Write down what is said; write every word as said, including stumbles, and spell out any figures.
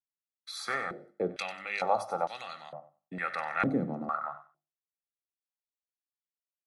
see, et ta on meie lastele vanaema ja ta on äge vanaema.